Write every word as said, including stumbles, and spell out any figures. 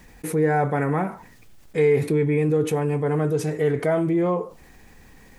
Fui a Panamá, eh, estuve viviendo ocho años en Panamá, entonces el cambio